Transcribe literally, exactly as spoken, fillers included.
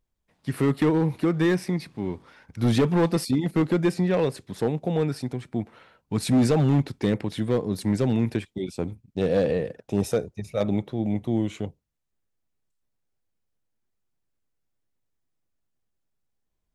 Que foi o que eu, que eu dei, assim, tipo, do dia pro outro, assim, foi o que eu dei, assim, de aula, tipo, só um comando, assim, então, tipo, otimiza muito tempo, otimiza, otimiza muitas coisas, sabe? É, é- é- tem essa, tem esse lado muito, muito útil.